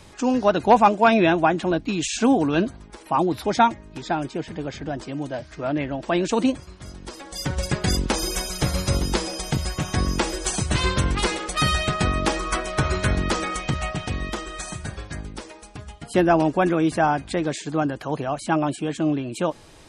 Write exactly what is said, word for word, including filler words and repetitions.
中国的国防官员完成了第十五轮防务磋商。以上就是这个时段节目的主要内容，欢迎收听。现在我们关注一下这个时段的头条。香港学生领袖